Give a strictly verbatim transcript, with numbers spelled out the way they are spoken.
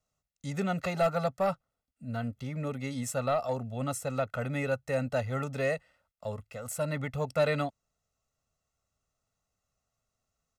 ಇದು ನನ್ ಕೈಲಾಗಲ್ಲಪ್ಪ! ನನ್ ಟೀಮ್ನೋರ್ಗೆ ಈ ಸಲ ಅವ್ರ್ ಬೋನಸ್ಸೆಲ್ಲ ಕಡ್ಮೆ ಇರತ್ತೆ ಅಂತ ಹೇಳುದ್ರೆ ಅವ್ರ್ ಕೆಲ್ಸನೇ ಬಿಟ್ಹೋಗ್ತಾರೇನೋ.